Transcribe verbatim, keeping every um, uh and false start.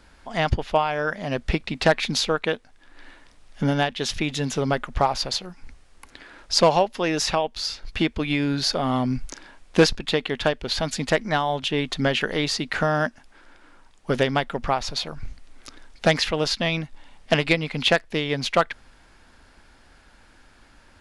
amplifier and a peak detection circuit, and then that just feeds into the microprocessor. So hopefully this helps people use um, this particular type of sensing technology to measure A C current with a microprocessor. Thanks for listening, and again, you can check the instructor